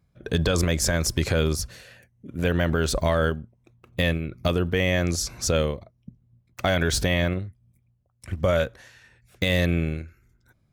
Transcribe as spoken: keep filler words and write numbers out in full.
it does make sense because their members are in other bands, so I understand. But in